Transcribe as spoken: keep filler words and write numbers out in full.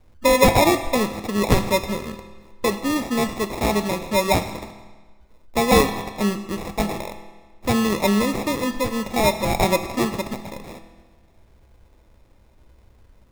There were other traits to be ascertained, but these must require my correct, direct, and respectful, from the immensely important character of its consequences.